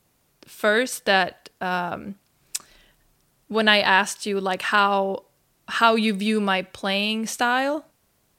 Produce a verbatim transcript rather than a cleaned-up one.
first that um, when I asked you like how how you view my playing style,